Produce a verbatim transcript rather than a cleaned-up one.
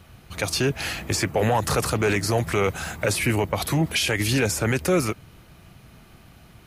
quartier. Et c'est pour moi un très très bel exemple à suivre partout. Chaque ville a sa méthode.